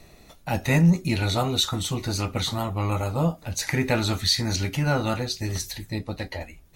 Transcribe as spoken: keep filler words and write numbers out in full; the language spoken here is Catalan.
Atén i resol les consultes del personal valorador adscrit a les oficines liquidadores de districte hipotecari.